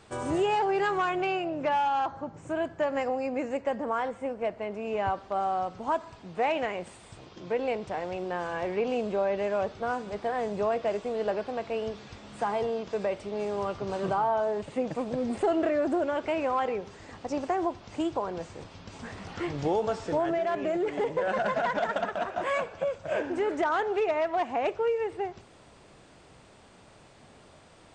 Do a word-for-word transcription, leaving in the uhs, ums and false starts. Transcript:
ये हुई ना मॉर्निंग खूबसूरत, मैं कहूँगी म्यूजिक का धमाल इसी को कहते हैं जी। आप uh, बहुत very nice, brilliant, I mean I really enjoyed it. और इतना इतना एंजॉय कर रही थी, मुझे लगा था मैं कहीं साहिल पे बैठी हुई हूँ और कोई मजेदार सी सुन रही हूँ दोनों, और कहीं और ही हूँ। अच्छा ये बताएं वो थी कौन वैसे? वो बस वो मेरा दिल जो जान भी है, वो है कोई वैसे?